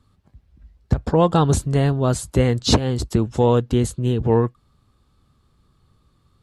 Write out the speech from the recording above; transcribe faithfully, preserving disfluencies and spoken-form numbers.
The program's name was then changed to Walt Disney World.